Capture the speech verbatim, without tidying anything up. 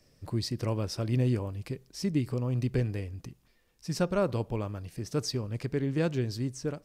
in cui si trova saline ioniche, si dicono indipendenti. Si saprà dopo la manifestazione che per il viaggio in Svizzera